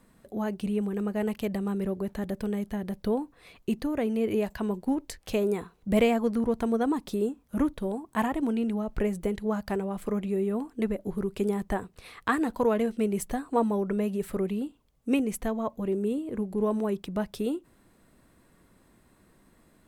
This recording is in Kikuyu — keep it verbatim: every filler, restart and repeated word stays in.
wa ngiri ĩmwe na magana kenda ma mĩrongo ĩtandatũ na ĩtandatũ itũũra-inĩ rĩa Kamagut, Kenya. Mbere ya gũthurwo ta mũthamaki, Ruto ararĩ mũnini wa president wa kana wa bũrũri ũyũ nĩwe Uhuru Kenyatta. Anakorwo arĩ minister wa maũndũ megiĩ bũrũri, minister wa ũrĩmi rungu rwa Mwai Kibaki,